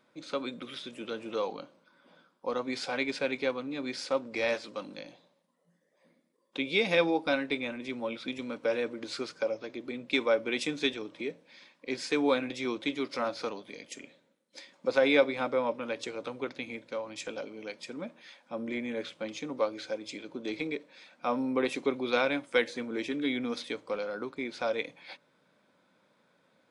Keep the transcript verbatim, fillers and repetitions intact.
ये सब एक दूसरे से जुदा जुदा हो गए और अब ये सारे के सारे क्या बन गए, अभी सब गैस बन गए। तो ये है वो काइनेटिक एनर्जी मॉलिक्यूल जो मैं पहले अभी डिस्कस कर रहा था कि इनके वाइब्रेशन से जो होती है इससे वो एनर्जी होती है जो ट्रांसफर होती है एक्चुअली। बस आइए अब यहाँ पे हम अपना लेक्चर खत्म करते हैं हीट का, और इंशाल्लाह अगले लेक्चर में हम लीनियर एक्सपेंशन और बाकी सारी चीज़ों को देखेंगे। हम बड़े शुक्रगुजार हैं फेट सिमुलेशन के यूनिवर्सिटी ऑफ कोलोराडो के सारे